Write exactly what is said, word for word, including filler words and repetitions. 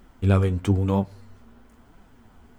duemilaventuno